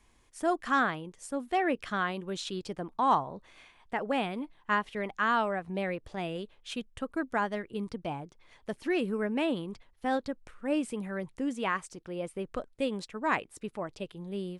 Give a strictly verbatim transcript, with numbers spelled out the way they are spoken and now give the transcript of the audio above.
So kind, so very kind was she to them all, that when, after an hour of merry play, she took her brother into bed, the three who remained fell to praising her enthusiastically as they put things to rights before taking leave.